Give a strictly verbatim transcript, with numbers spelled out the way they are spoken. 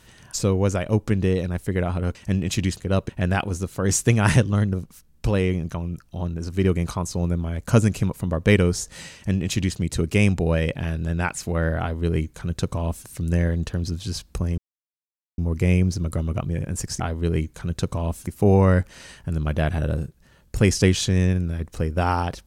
So as I opened it and I figured out how to and introduced it up, and that was the first thing I had learned to play on, on this video game console. And then my cousin came up from Barbados and introduced me to a Game Boy. And then that's where I really kind of took off from there in terms of just playing more games. And my grandma got me an N sixty. I really kind of took off before. And then my dad had a PlayStation and I'd play that.